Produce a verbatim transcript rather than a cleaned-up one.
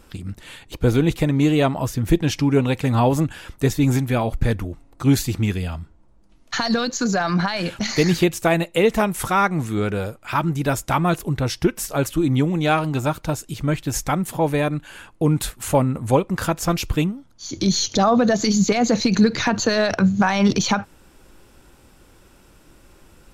geschrieben. Ich persönlich kenne Miriam aus dem Fitnessstudio in Recklinghausen, deswegen sind wir auch per Du. Grüß dich, Miriam. Hallo zusammen, hi. Wenn ich jetzt deine Eltern fragen würde, haben die das damals unterstützt, als du in jungen Jahren gesagt hast, ich möchte Stuntfrau werden und von Wolkenkratzern springen? Ich, ich glaube, dass ich sehr, sehr viel Glück hatte, weil ich habe